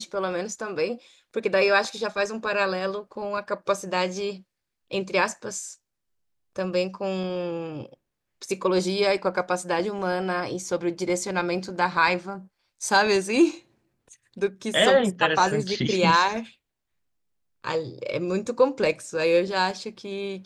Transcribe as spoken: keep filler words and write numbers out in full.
pelo menos também, porque daí eu acho que já faz um paralelo com a capacidade, entre aspas, também com psicologia e com a capacidade humana e sobre o direcionamento da raiva, sabe assim? Do que É somos capazes de interessante isso. criar. Ali- É muito complexo. Aí eu já acho que,